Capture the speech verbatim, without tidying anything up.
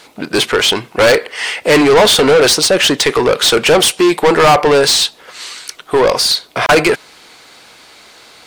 this person, right? And you'll also notice, let's actually take a look. So JumpSpeak, Wonderopolis, who else? How to get